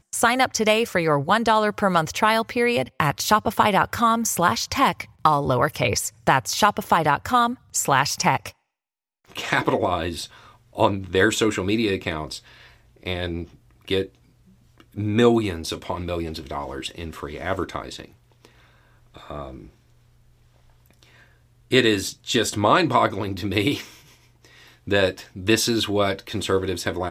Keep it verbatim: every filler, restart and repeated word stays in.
Sign up today for your one dollar per month trial period at shopify.com slash tech, all lowercase. That's shopify.com slash tech. Capitalize on their social media accounts and get millions upon millions of dollars in free advertising. Um, it is just mind-boggling to me that this is what conservatives have allowed